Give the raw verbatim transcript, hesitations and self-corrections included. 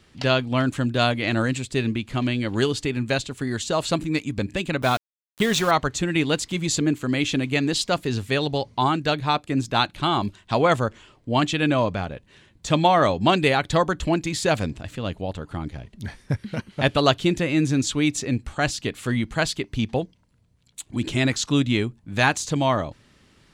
Doug, learn from Doug, and are interested in becoming a real estate investor for yourself, something that you've been thinking about, here's your opportunity. Let's give you some information. Again, this stuff is available on Doug Hopkins dot com. However, want you to know about it. Tomorrow, Monday, October twenty-seventh, I feel like Walter Cronkite, at the La Quinta Inns and Suites in Prescott. For you Prescott people, we can't exclude you. That's tomorrow.